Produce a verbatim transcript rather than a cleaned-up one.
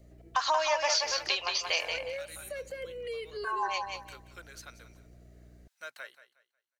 母親が渋っていまして。